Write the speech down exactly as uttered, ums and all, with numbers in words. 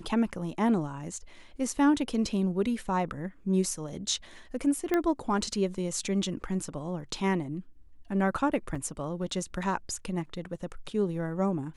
chemically analyzed, is found to contain woody fiber, mucilage, a considerable quantity of the astringent principle, or tannin, a narcotic principle which is perhaps connected with a peculiar aroma.